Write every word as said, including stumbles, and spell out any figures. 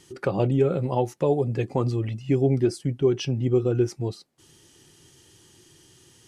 Guardia im Aufbau und der Konsolidierung des süddeutschen Liberalismus.